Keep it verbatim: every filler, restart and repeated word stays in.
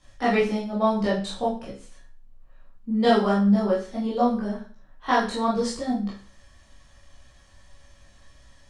Everything among them talketh. No one knoweth any longer how to understand.